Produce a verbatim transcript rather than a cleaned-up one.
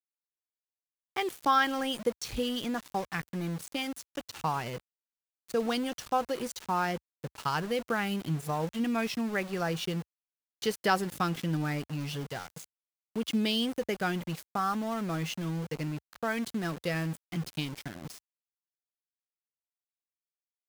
And finally, the T in the whole acronym stands for tired. So when your toddler is tired, the part of their brain involved in emotional regulation just doesn't function the way it usually does, which means that they're going to be far more emotional, they're going to be prone to meltdowns and tantrums.